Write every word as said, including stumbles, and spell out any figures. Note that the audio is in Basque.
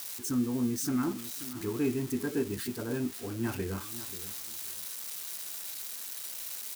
Itzen dugun izena, geure identitate digitalaren oinarri da.